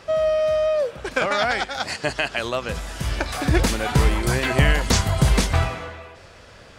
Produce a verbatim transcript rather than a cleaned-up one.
All right. I love it. I'm going to throw you in here.